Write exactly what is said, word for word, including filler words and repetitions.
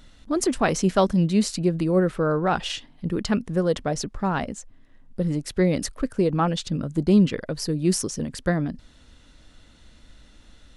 Once or twice he felt induced to give the order for a rush, and to attempt the village by surprise, but his experience quickly admonished him of the danger of so useless an experiment.